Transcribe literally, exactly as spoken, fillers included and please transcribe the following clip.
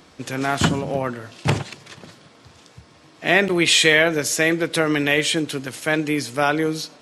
international order. And we share the same determination to defend these values